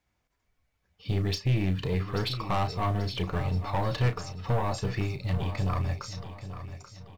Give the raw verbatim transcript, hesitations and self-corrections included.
He received a first-class honors degree in politics, philosophy, and economics.